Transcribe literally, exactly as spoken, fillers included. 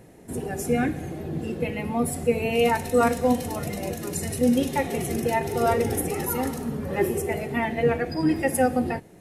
investigación y tenemos que actuar conforme el proceso indica, que es enviar toda la investigación a la Fiscalía General de la República. Se va a contar